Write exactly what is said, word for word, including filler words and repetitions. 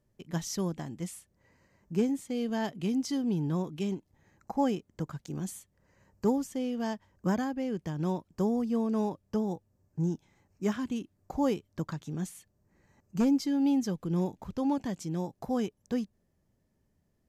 合唱団です。原声は原住民の原、声と書きます。童声はわらべ歌の童謡の童にやはり声と書きます。原住民族の子供たちの声と言って